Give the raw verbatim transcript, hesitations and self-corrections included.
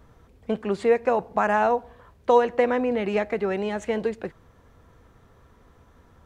Inclusive quedó parado todo el tema de minería que yo venía haciendo inspección.